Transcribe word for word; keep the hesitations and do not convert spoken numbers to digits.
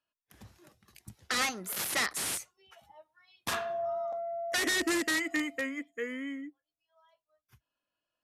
I'm sus.